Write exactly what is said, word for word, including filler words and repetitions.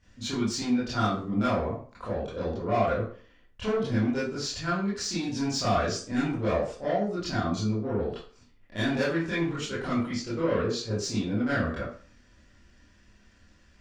who had seen the town of Manoa, called El Dorado, told him that this town exceeds in size and wealth all the towns in the world, and everything which the conquistadores had seen in America.